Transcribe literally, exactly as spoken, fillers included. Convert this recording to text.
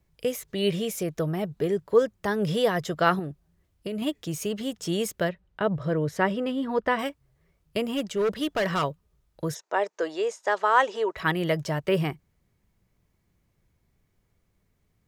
इस पीढ़ी से तो मैं बिल्कुल तंग ही आ चुका हूँ। इन्हें किसी भी चीज़ पर अब भरोसा ही नहीं होता है। इन्हें जो भी पढ़ाओ, उस पर तो ये सवाल ही उठाने लग जाते हैं।